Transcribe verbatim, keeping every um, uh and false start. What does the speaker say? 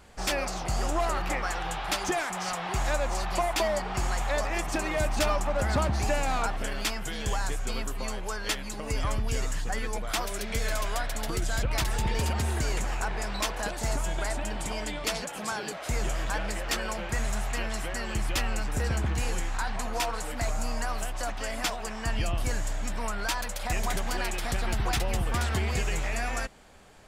Is rocking, decked, and it's fumbled and into the end zone for the touchdown. I put it in for you, I spin for you, whatever you with, I'm with it. How you gon' cost to get out rockin', which I got some lit in the city. I've been multitasking, rapping and being the daddy to my little kids. I've been spinning on business and spinning and spinning and spinning until I'm dead. I do all the smack, you never step or help with none of you killing. You doing a lot of cat, watch when I catch them whack in front of me.